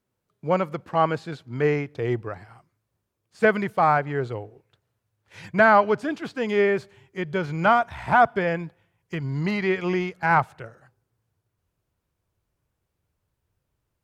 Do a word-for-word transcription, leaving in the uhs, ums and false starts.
one of the promises made to Abraham, seventy-five years old. Now, what's interesting is it does not happen immediately after.